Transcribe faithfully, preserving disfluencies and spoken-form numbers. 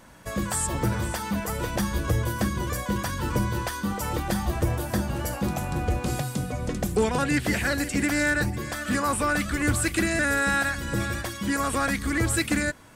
وراني في حالة إدمان، في نظري كل يوم سكران، في نظري كل يوم سكران.